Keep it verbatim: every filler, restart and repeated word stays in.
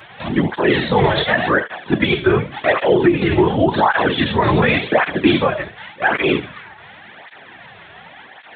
You play so much effort to beat them, and all we did the whole time was just run away and stack the B button. I mean,